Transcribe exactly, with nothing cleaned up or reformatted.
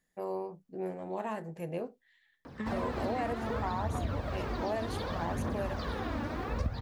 do, do meu namorado, entendeu? Então, ou era churrasco, é, ou era churrasco, ou era